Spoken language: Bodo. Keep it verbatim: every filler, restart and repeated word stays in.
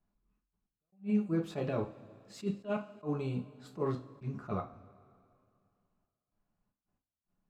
गावनि वेबसाइटआव सिटाप गावनि स्टोर लिंक खालाम।